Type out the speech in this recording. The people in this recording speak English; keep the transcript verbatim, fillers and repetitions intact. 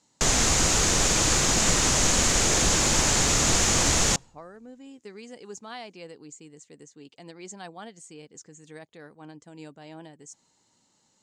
Horror movie. The reason it was my idea that we see this for this week, and the reason I wanted to see it is because the director Juan Antonio Bayona, this